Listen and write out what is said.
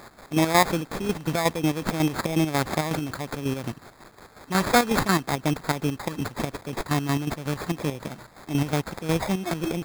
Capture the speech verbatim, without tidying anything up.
and they were also the key to developing a richer understanding of ourselves and the culture we live in. Marcel Duchamp identified the importance of such big-time moments over a century ago in his articulation of the